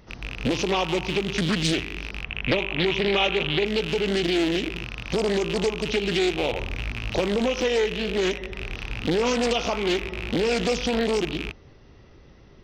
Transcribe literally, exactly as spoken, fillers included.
mosuma bokk itam ci budget donc mosuñ maa jox benn dërëmi réew mi pour ma dugal ko ca liggéey booba kon lu ma xëyee gis ne ñooñu nga xam ne ñooy gëstul nguur gi